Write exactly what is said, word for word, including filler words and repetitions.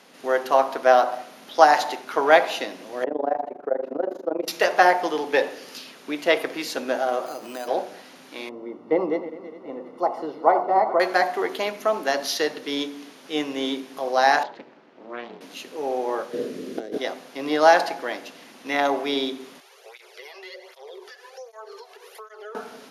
where it talked about plastic correction or inelastic correction. Let's, let me step back a little bit. We take a piece of, uh, of metal and we bend it and it flexes right back, right back to where it came from. That's said to be in the elastic range, or uh, yeah, in the elastic range. Now we